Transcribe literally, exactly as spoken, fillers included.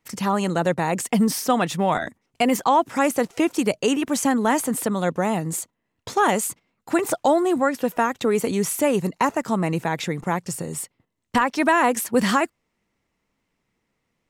Italian leather bags, and so much more. And is all priced at fifty to eighty percent less than similar brands. Plus, Quince only works with factories that use safe and ethical manufacturing practices. Pack your bags with high